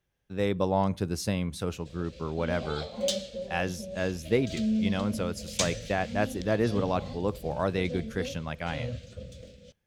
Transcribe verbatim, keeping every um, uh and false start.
they belong to the same social group or whatever as as they do, you know? And so it's just like that that's that is what a lot of people look for. Are they a good Christian like I am?